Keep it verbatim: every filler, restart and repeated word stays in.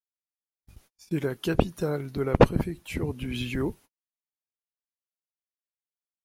C'est la capitale de la préfecture du Ziu.